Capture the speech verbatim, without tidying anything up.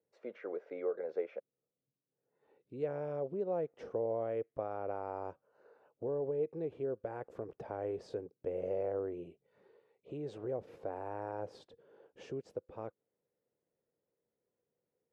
feature with the organization? Yeah, we like Troy, but uh, we're waiting to hear back from Tyson Barrie. He's real fast, shoots the puck